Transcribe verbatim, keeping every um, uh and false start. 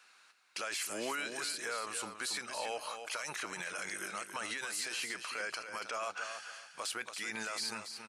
Gleichwohl ist er so ein bisschen auch Kleinkrimineller gewesen. Hat mal hier eine Zeche geprellt, hat mal da was mitgehen lassen.